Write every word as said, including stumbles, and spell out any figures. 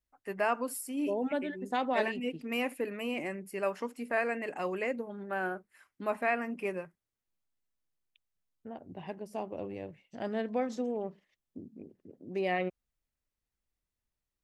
ده بصي، وهم دول اللي يعني بيصعبوا كلامك عليكي. مية في المية. انتي لو شفتي فعلا الأولاد هم هم فعلا كده. لا ده حاجة صعبة قوي قوي. انا برضو يعني